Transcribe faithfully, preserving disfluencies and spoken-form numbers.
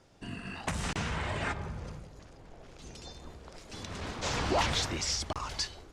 Watch this spot.